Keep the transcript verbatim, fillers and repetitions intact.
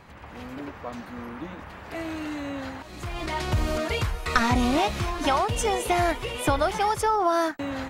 あれ？ヨンジュンさん、その表情は。